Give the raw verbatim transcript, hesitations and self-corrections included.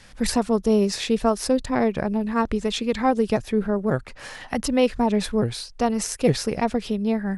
For several days, she felt so tired and unhappy that she could hardly get through her work, and to make matters worse, Dennis scarcely ever came near her.